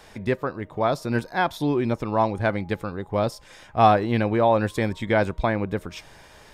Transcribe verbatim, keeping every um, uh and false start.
different requests, and there's absolutely nothing wrong with having different requests. Uh, you know, we all understand that you guys are playing with different